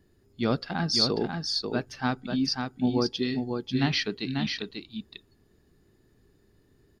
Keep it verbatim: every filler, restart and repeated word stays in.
یا تعصب و تبعیض مواجه نشده اید.